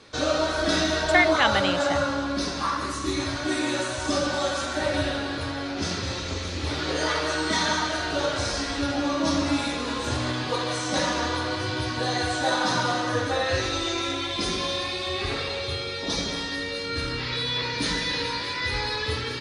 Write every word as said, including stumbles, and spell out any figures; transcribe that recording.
Turn combination.